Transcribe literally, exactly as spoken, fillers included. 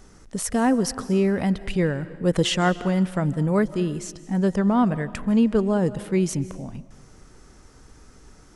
The sky was clear and pure, with a sharp wind from the northeast, and the thermometer twenty below the freezing point.